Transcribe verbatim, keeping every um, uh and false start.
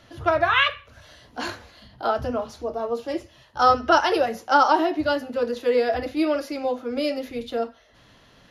subscribe. Ah! Uh, I don't know what that was, please. Um, but anyways, uh, I hope you guys enjoyed this video, and if you want to see more from me in the future,